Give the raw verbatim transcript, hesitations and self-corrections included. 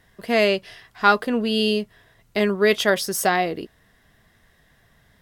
Okay, how can we enrich our society?